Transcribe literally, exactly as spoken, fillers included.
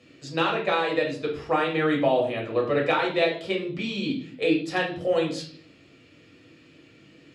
is not a guy that is the primary ball handler, but a guy that can be a ten points